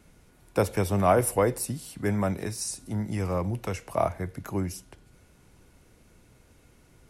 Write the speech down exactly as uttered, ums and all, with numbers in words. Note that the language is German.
Das Personal freut sich, wenn man es in ihrer Muttersprache begrüßt.